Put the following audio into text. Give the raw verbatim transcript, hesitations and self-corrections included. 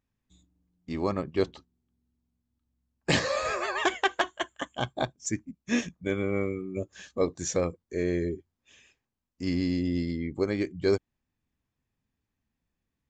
Y bueno, yo estoy... Sí, no, no, no, no, no, bautizado. Eh, y bueno, yo, yo